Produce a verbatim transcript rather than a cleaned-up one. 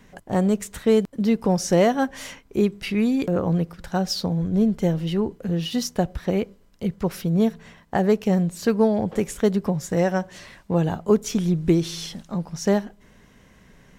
un extrait du concert et puis euh, on écoutera son interview euh, juste après et pour finir avec un second extrait du concert. Voilà, Ottilie B en concert